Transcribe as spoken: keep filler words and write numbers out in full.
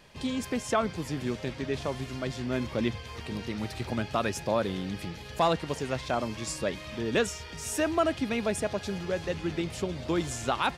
Que em especial, inclusive, eu tentei deixar o vídeo mais dinâmico ali, porque não tem muito o que comentar da história, e enfim. Fala o que vocês acharam disso aí, beleza? Semana que vem vai ser a platina do Red Dead Redemption dois A,